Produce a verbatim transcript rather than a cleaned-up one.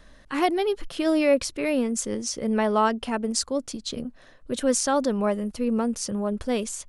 I had many peculiar experiences in my log cabin school teaching, which was seldom more than three months in one place,